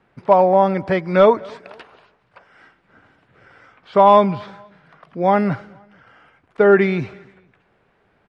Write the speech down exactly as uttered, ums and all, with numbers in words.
Follow along and take notes. Psalms one thirty.